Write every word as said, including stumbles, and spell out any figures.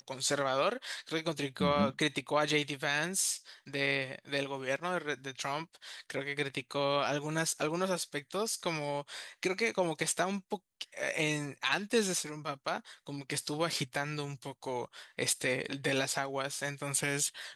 conservador, creo que criticó, Ujú. criticó a J D Vance de, del gobierno de, re- de Trump, creo que criticó algunas, algunos aspectos como, creo que como que está un poco, en, antes de ser un papa, como que estuvo agitando un poco este, de las aguas, entonces